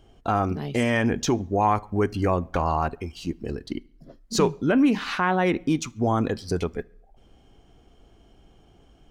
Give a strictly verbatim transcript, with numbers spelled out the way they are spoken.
um, nice. and to walk with your God in humility. So mm-hmm. let me highlight each one a little bit.